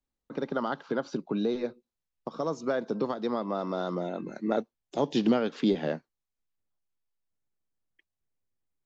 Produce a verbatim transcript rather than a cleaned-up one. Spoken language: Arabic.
كده كده معاك في نفس الكليه، فخلاص بقى انت الدفعه دي ما ما ما ما, ما, ما تحطش دماغك فيها يعني.